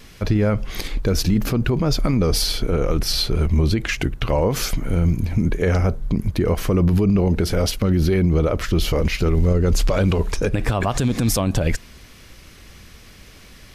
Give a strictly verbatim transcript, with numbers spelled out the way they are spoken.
Ich hatte ja das Lied von Thomas Anders äh, als äh, Musikstück drauf. Ähm, und er hat die auch voller Bewunderung das erste Mal gesehen bei der Abschlussveranstaltung, war ganz beeindruckt. Eine Krawatte mit einem Songtext.